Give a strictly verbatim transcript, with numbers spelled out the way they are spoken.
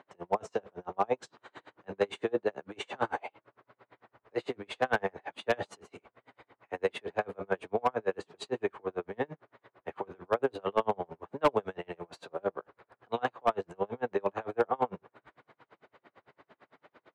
and one step in the mics, and they should uh, be shy. They should be shy and have chastity, and they should have a much more that is specific for the men and for the brothers alone, with no women in it whatsoever. And likewise, the women, they will have their own